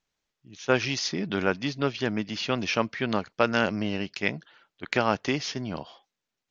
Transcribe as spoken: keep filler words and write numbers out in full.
Il s'agissait de la dix-neuvième édition des championnats panaméricains de karaté senior.